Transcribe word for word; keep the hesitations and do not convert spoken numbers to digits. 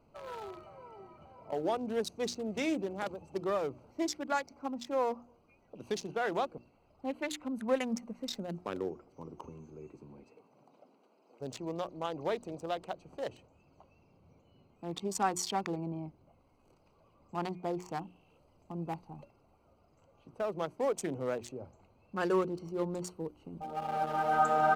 A wondrous fish indeed inhabits the grove. Fish would like to come ashore. Well, the fish is very welcome. No fish comes willing to the fisherman. My lord, one of the queen's ladies in waiting. Then she will not mind waiting till I catch a fish. There are two sides struggling in here. One is baser, one better. She tells my fortune, Horatio. My lord, it is your misfortune.